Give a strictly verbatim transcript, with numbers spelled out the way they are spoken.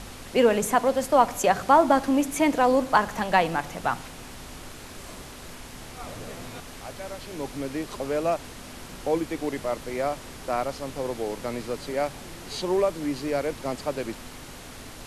პირველი საპროტესტო აქცია ხვალ ბათუმის ცენტრალურ პარკთან გაიმართება. აჭარაში მოქმედი ყველა პოლიტიკური პარტია და არასამთავრობო ორგანიზაცია სრულად ვიზიარებთ განცხადების